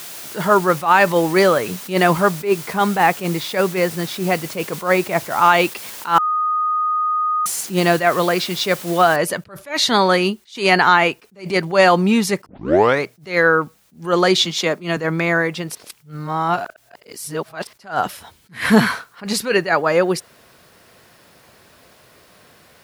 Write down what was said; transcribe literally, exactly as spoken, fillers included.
her revival, really. You know, her big comeback into show business. She had to take a break after Ike. Um, you know, that relationship was. And professionally, she and Ike, they did well. Music, their relationship, you know, their marriage, and uh, it's still tough. I'll just put it that way. It was